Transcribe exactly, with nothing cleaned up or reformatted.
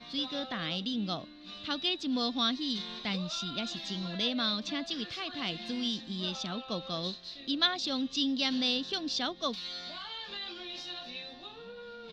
水果大的礼物。头家真无欢喜，但是也是真有礼貌，请这位太太注意伊的小狗狗。伊马上真严厉向小狗。